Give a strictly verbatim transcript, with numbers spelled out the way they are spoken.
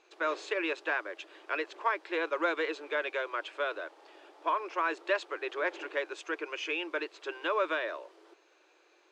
spells serious damage, and it's quite clear the rover isn't going to go much further. Pond tries desperately to extricate the stricken machine, but it's to no avail.